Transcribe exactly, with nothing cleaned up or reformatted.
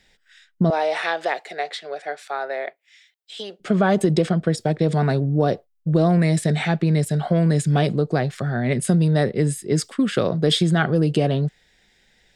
Malaya have that connection with her father. He provides a different perspective on like what wellness and happiness and wholeness might look like for her. And it's something that is is crucial that she's not really getting.